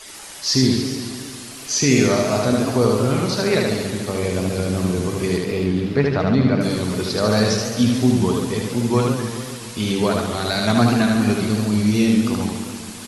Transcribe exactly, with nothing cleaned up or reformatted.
Sí, sí, ba- bastantes juegos, pero no sabía que el FIFA había cambiado de nombre, porque el PES también cambió de nombre, o sea, ahora es eFootball, es fútbol, y bueno, la, la máquina no me lo tiró muy bien, como